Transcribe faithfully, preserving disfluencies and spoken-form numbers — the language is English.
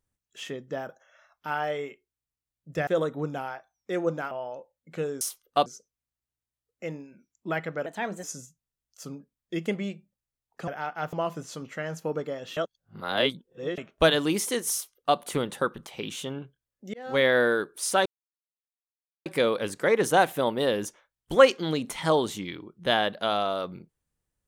shit that I that I feel like would not it would not all because uh, in lack of better at times this is some it can be I, I come off as some transphobic ass shit. Right. But at least it's up to interpretation. Yeah. Where Psycho, as great as that film is, blatantly tells you that um